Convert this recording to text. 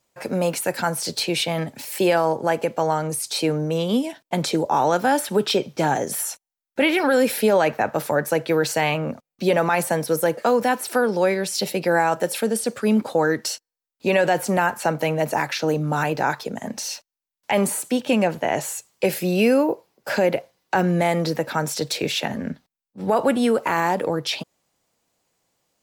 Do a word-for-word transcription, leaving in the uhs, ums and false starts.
makes the Constitution feel like it belongs to me and to all of us, which it does. But it didn't really feel like that before. It's like you were saying, you know, my sense was like, oh, that's for lawyers to figure out. That's for the Supreme Court. You know, that's not something that's actually my document. And speaking of this, if you could amend the Constitution, what would you add or change?